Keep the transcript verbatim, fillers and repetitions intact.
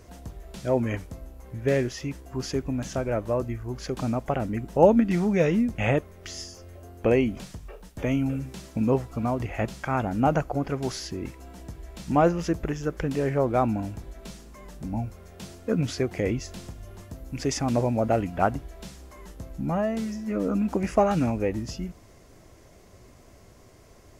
É o mesmo. Velho, se você começar a gravar, eu divulgo seu canal para amigos. Ó, oh, me divulgue aí. Raps Play. Tem um, um novo canal de rap. Cara, nada contra você. Mas você precisa aprender a jogar a mão. Mão? Eu não sei o que é isso. Não sei se é uma nova modalidade. Mas eu, eu nunca ouvi falar não, velho. Se